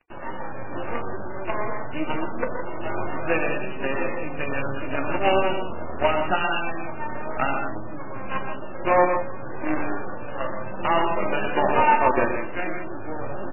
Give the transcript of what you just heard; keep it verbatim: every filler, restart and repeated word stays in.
se, se, se llamó one time uh, go to out of the okay.